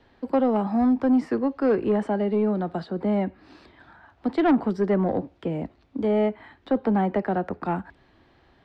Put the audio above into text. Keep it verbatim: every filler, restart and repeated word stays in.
ところは本当にすごく癒されるような場所で、もちろん子連れも オーケー で、ちょっと泣いたからとか